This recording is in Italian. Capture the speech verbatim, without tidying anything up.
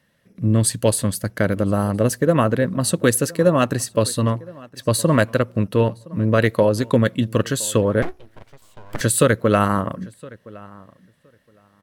non si possono staccare dalla, dalla scheda madre, ma su questa scheda madre si possono, si possono mettere appunto varie cose come il processore. Il processore è quella,